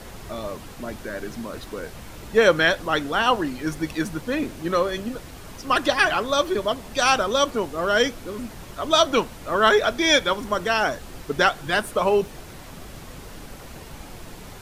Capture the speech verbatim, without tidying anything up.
uh, like that as much. But yeah, man, like Lowry is the is the thing, you know, and you know, it's my guy. I love him. I'm God. I loved him. All right, was, I loved him. All right, I did. That was my guy. But that that's the whole.